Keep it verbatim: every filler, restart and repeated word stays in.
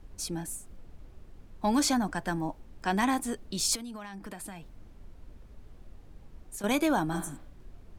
します。保護者の方も必ず一緒にご覧ください。それではまず